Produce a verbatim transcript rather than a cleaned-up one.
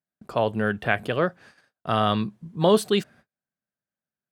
called Nerdtacular. Um, mostly